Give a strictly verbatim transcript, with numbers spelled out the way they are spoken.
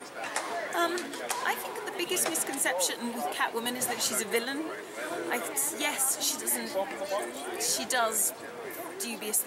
Um, I think the biggest misconception with Catwoman is that she's a villain. I, yes, she doesn't. She does dubious